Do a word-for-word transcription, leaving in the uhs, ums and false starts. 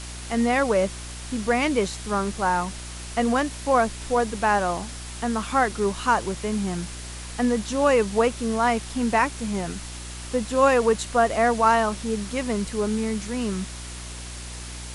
And therewith he brandished Thrungplow, and went forth toward the battle, and the heart grew hot within him, and the joy of waking life came back to him, the joy which but erewhile he had given to a mere dream.